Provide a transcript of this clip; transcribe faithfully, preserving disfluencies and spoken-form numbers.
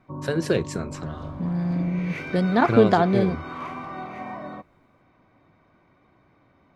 센스가 있진 않잖아. 음, 그랬나? 그 나는